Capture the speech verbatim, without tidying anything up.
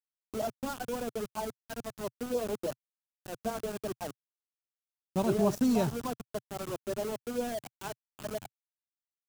الأسماء الولد الحي كلمة وصية هي ثانية الحي. صارت وصية. الوصية